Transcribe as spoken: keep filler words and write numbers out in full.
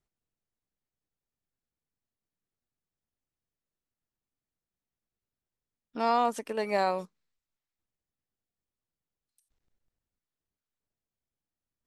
Nossa, que legal.